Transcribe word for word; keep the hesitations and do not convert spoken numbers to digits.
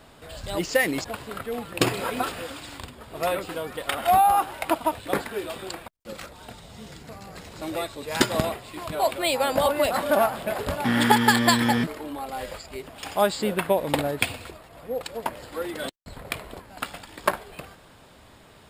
He's saying he's fucking Georgia. I've heard she don't get her. Some guy called Scott. Fuck me, ran well quick. All my legs skid. I see the bottom leg. Where are you going?